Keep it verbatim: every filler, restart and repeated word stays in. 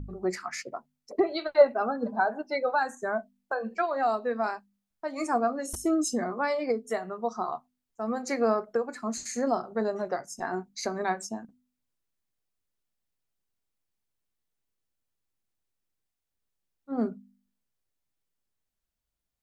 都会尝试的，因为咱们女孩子这个外形很重要，对吧？它影响咱们的心情，万一给剪得不好，咱们这个得不偿失了。为了那点钱，省那点钱。嗯。